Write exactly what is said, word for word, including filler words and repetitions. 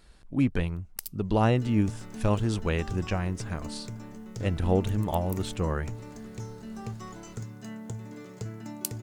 Weeping, the blind youth felt his way to the giant's house and told him all the story.